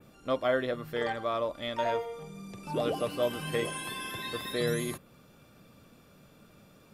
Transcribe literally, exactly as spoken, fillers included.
Nope, I already have a fairy in a bottle, and I have some other stuff, so I'll just take the fairy.